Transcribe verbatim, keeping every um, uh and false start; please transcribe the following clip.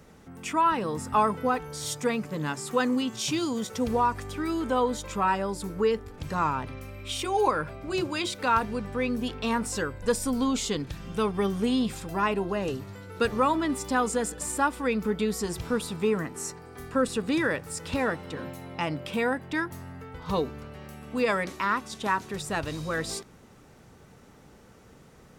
Trials are what strengthen us when we choose to walk through those trials with God. Sure, we wish God would bring the answer, the solution, the relief right away. But Romans tells us suffering produces perseverance, perseverance, character, and character, hope. We are in Acts chapter seven, where